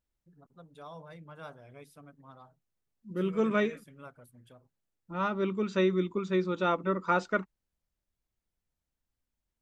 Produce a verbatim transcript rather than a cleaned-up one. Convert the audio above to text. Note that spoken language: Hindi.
मतलब जाओ भाई, मजा आ जाएगा इस समय तुम्हारा। इसी बिल्कुल वजह से भाई। मैंने शिमला का सोचा। हाँ बिल्कुल सही, बिल्कुल सही सोचा आपने। और खासकर